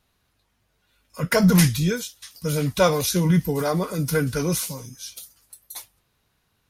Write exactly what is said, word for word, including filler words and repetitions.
Al cap de vuit dies presentava el seu lipograma en trenta-dos folis.